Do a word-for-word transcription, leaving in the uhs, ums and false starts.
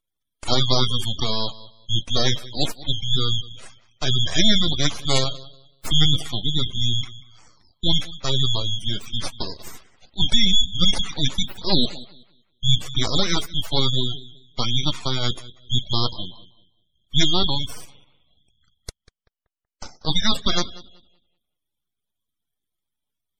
teilweise sogar mit Live ausprobieren, einen hängenden Rechner zumindest vorübergehen und allgemein sehr viel Spaß. Und die wünsche ich euch jetzt auch mit der allerersten Folge Barrierefreiheit mit Marco. Wir hören uns. Also erstmal